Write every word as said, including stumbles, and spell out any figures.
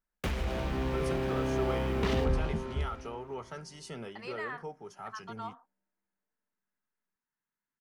文森特是位于美国加利福尼亚州洛杉矶县的一个人口普查指定地区。